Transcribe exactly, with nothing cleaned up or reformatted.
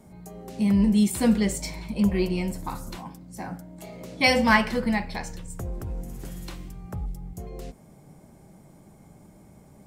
in the simplest ingredients possible. So here's my coconut clusters.